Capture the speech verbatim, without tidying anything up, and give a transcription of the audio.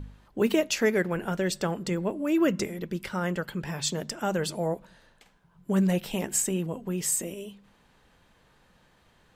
We get triggered when others don't do what we would do to be kind or compassionate to others, or when they can't see what we see.